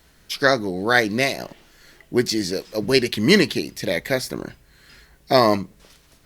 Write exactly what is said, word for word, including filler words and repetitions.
struggle right now, which is a, a way to communicate to that customer. Um,